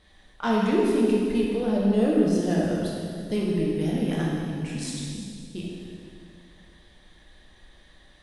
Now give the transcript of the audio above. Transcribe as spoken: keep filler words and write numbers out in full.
I do think if people had no reserves, they would be very uninteresting.